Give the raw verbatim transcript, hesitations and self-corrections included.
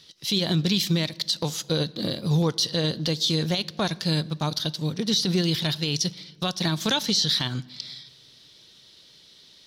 via een brief merkt of uh, uh, hoort uh, dat je wijkpark uh, bebouwd gaat worden. Dus dan wil je graag weten wat eraan vooraf is gegaan.